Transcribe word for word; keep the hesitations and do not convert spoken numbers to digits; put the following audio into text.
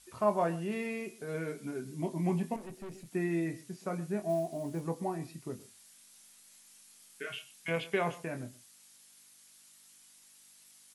travaillé, euh, mon, mon diplôme était, c'était spécialisé en, en développement et site web. P H P, H P, H T M L.